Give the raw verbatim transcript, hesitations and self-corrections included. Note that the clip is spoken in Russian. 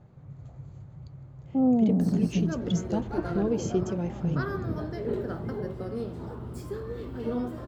Переподключить приставку к новой сети Wi-Fi.